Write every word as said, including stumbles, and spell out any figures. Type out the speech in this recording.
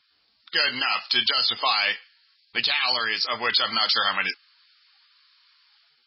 good enough to justify the calories, of which I'm not sure how many